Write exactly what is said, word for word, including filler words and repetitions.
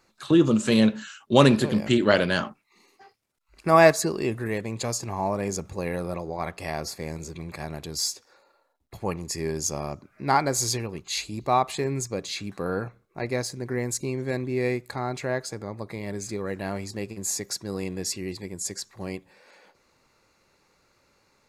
Cleveland fan wanting to oh, compete yeah. right now. No, I absolutely agree. I think Justin Holiday is a player that a lot of Cavs fans have been kind of just pointing to as uh, not necessarily cheap options, but cheaper, I guess, in the grand scheme of N B A contracts. I'm looking at his deal right now. He's making six million dollars this year. He's making six point